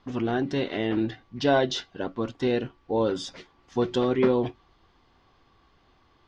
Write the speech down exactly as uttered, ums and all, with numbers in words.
Volante and judge rapporteur was Vittorio